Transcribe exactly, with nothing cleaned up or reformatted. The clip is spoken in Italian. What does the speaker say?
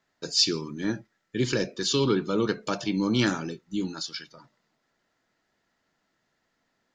L'azione riflette solo il valore patrimoniale di una società.